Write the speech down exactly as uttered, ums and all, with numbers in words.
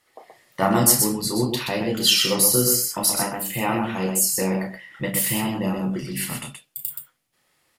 Damals wurden so Teile des Schlosses aus einem Fernheizwerk mit Fernwärme beliefert.